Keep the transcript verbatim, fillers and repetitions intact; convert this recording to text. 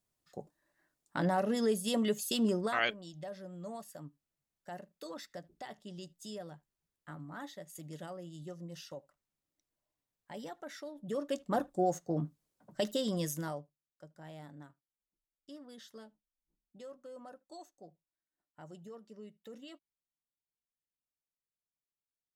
Она рыла землю всеми лапами и даже носом. Картошка так и летела, а Маша собирала ее в мешок. А я пошел дергать морковку, хотя и не знал, какая она. И вышло. Дергаю морковку, а выдергиваю то репу,